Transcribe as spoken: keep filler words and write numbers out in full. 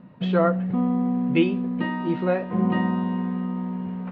sharp, B, E flat.